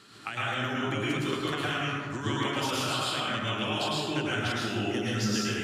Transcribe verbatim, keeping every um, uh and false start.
I have no beef with Cook County, grew up on the south side of the law school and high school in the city.